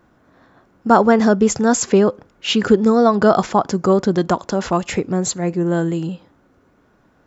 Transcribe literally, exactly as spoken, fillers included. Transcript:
but when her business failed she could no longer afford to go to the doctor for treatments regularly